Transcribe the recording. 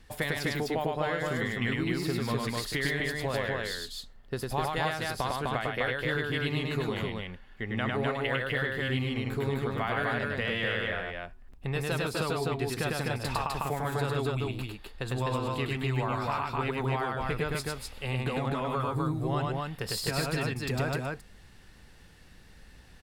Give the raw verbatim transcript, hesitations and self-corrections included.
fantasy football players from your newbies to the most experienced players. This podcast is sponsored by Air Care Heating and Cooling, your number one air care heating and cooling provider in the Bay Area. In this episode, we'll be discussing the top performers of the week, as well as giving you our hot waiver wire pickups and going over who won the studs and duds.